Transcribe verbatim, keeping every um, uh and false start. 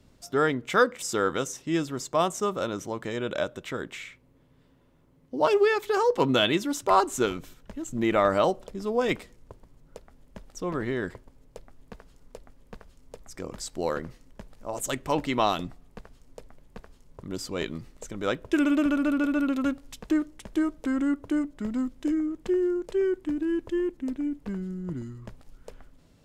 During church service, he is responsive and is located at the church. Why do we have to help him then? He's responsive. He doesn't need our help. He's awake. It's over here. Let's go exploring. Oh, it's like Pokemon. I'm just waiting. It's gonna be like.